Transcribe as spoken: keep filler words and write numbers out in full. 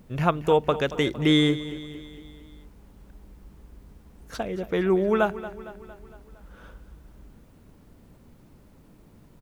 ทำตัวปกติดีใครจะไปรู้ล่ะ